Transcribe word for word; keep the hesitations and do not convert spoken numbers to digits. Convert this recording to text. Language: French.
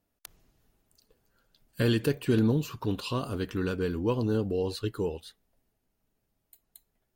Elle est actuellement sous contrat avec le label Warner Bros Records.